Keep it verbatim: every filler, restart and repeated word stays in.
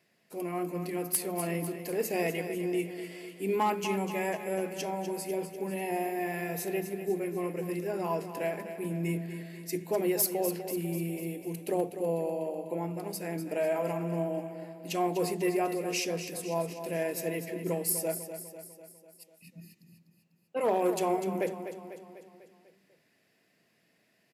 con una continuazione di tutte le serie, quindi immagino che eh, diciamo così alcune serie tv vengono preferite ad altre e quindi siccome gli ascolti purtroppo comandano sempre avranno diciamo così deviato le scelte su altre serie più grosse, però già un bel